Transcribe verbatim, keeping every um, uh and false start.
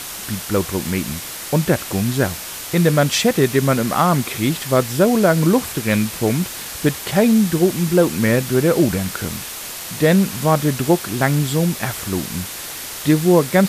biet Blautrop Mädchen. Und dat ging so. In der Manschette, die man im Arm kriegt, ward so lang Luft drin pumpt, bis kein Dropen Blut mehr durch der Odern kommt. Denn war der Druck langsam erflogen. Der war ganz